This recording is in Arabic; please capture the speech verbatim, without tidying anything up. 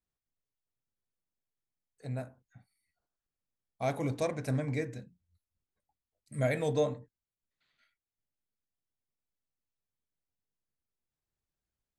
ان اكل الطرب تمام جدا، مع انه ضاني.